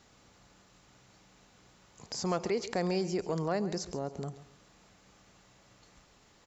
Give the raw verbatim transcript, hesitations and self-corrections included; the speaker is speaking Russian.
смотреть комедии онлайн бесплатно